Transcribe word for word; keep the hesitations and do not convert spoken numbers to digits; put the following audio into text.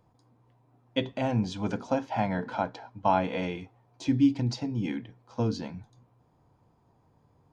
It ends with a cliffhanger cut by a "to be continued" closing.